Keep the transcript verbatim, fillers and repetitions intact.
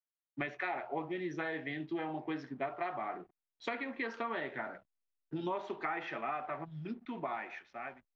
Mas, cara, organizar evento é uma coisa que dá trabalho. Só que a questão é, cara, o nosso caixa lá tava muito baixo, sabe?